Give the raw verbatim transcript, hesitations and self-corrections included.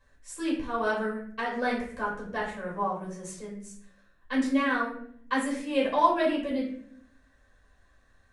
Sleep, however, at length got the better of all resistance, and now, as if he had already been